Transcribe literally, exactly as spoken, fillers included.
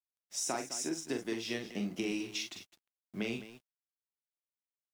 Sykes' division engaged me.